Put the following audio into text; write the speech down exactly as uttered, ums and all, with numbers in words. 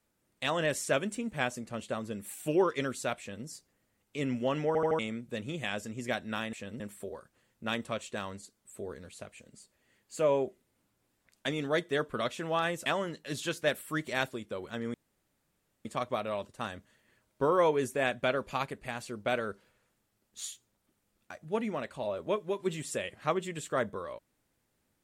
Allen has seventeen passing touchdowns and four interceptions in one more game than he has, and he's got nine and four. Nine touchdowns, four interceptions. So, I mean, right there, production-wise, Allen is just that freak athlete, though. I mean, we, we talk about it all the time. Burrow is that better pocket passer, better... What do you want to call it? What What would you say? How would you describe Burrow?